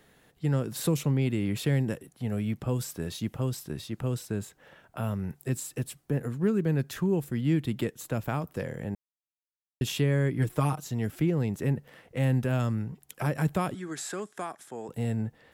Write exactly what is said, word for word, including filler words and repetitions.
you know, social media, you're sharing that, you know, you post this, you post this, you post this. Um, it's it's been really been a tool for you to get stuff out there and to share your thoughts and your feelings. And and um, I, I thought you were so thoughtful in